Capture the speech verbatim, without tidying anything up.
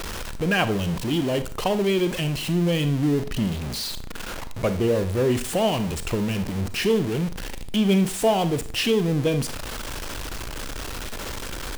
benevolently like cultivated and humane Europeans. But they are very fond of tormenting children, even fond of children themselves.